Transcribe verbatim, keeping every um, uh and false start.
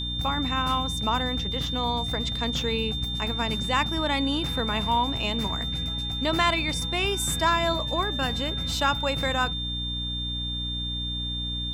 Farmhouse, modern, traditional, French country. I can find exactly what I need for my home and more. No matter your space, style, or budget, shop Wayfair dot com.